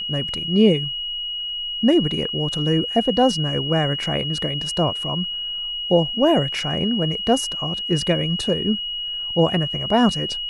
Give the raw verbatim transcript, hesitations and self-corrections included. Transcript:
nobody knew. Nobody at Waterloo ever does know where a train is going to start from, or where a train, when it does start, is going to, or anything about it,